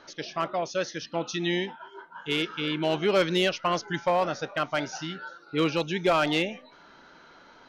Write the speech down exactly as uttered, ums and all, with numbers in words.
Est-ce que je fais encore ça? Est-ce que je continue? Et, et ils m'ont vu revenir, je pense, plus fort dans cette campagne-ci. Et aujourd'hui, gagner.